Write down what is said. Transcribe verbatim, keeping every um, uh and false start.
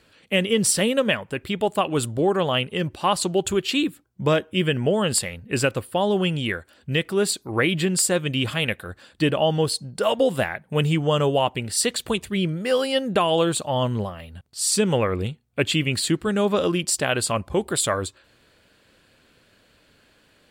An insane amount that people thought was borderline impossible to achieve. But even more insane is that the following year, Nicholas Ragin' seventy Heinecker did almost double that when he won a whopping six point three million dollars online. Similarly, achieving Supernova Elite status on PokerStars